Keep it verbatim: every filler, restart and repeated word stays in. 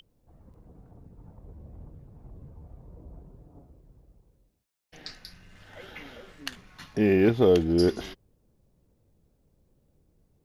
Yeah, it's all good.